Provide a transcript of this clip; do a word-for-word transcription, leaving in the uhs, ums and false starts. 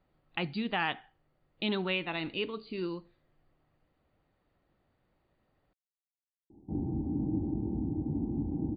I do that in a way that I'm able to